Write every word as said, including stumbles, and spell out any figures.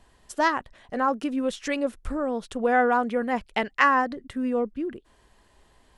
that, and I'll give you a string of pearls to wear around your neck and add to your beauty."